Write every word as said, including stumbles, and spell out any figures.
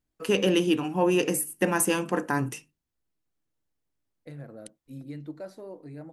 Que elegir un hobby es demasiado importante. Es verdad. Y, y en tu caso, digamos,